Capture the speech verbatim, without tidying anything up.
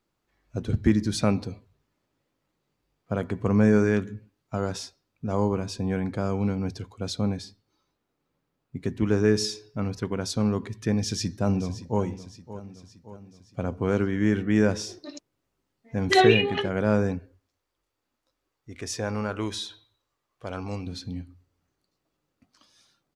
a tu Espíritu Santo, para que por medio de Él hagas la obra, Señor, en cada uno de nuestros corazones, y que tú le des a nuestro corazón lo que esté necesitando, necesitando hoy, necesitando, necesitando, para poder vivir vidas en fe que te agraden y que sean una luz para el mundo, Señor.